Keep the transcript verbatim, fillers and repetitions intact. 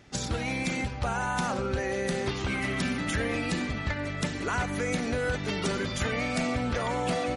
Sleep, I'll let you dream. Life ain't nothing but a dream. Don't